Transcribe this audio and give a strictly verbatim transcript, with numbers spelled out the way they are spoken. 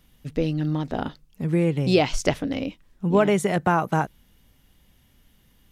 of being a mother. Really? Yes, definitely. What yeah. is it about that?